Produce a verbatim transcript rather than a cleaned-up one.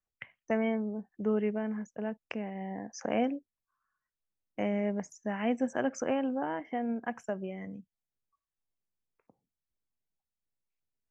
تمام، دوري بقى. انا هسألك آه، سؤال. آه، بس عايزة أسألك سؤال بقى عشان أكسب يعني.